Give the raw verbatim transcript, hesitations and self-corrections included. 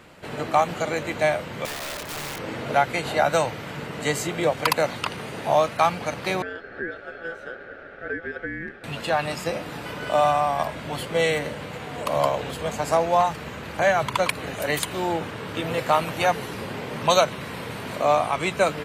जो काम कर रही थी राकेश यादव जेसीबी ऑपरेटर, और काम करते हुए नीचे आने से आ, उसमें आ, उसमें फंसा हुआ है। अब तक रेस्क्यू टीम ने काम किया, मगर आ, अभी तक